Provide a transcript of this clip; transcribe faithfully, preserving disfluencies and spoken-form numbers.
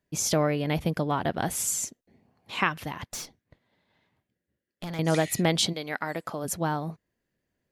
story. And I think a lot of us have that. And I know that's mentioned in your article as well.